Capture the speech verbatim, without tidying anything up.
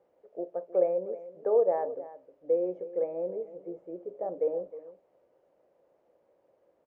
Desculpa, Clênis Dourado. Beijo, Clênis. Visite também